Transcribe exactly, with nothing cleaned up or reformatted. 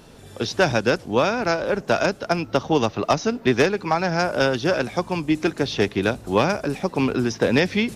اجتهدت وارتأت أن تخوض في الأصل، لذلك معناها جاء الحكم بتلك الشاكلة، والحكم الاستئنافي